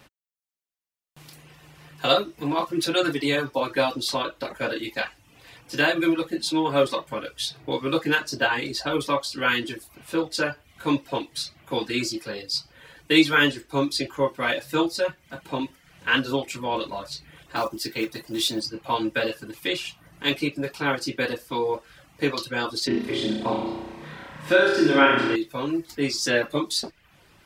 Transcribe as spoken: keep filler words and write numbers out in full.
Hello and welcome to another video by garden site dot co dot U K. Today we're going to be looking at some more Hoselock products. What we're looking at today is Hoselock's range of filter cum pumps called the Easy Clears. These range of pumps incorporate a filter, a pump and an ultraviolet light, helping to keep the conditions of the pond better for the fish and keeping the clarity better for people to be able to see the fish in the pond. First in the range of these, pond, these uh, pumps